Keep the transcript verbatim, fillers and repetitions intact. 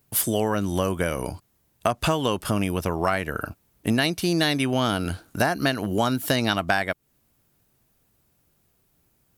Florin logo, a polo pony with a rider. In nineteen ninety-one, that meant one thing on a bag of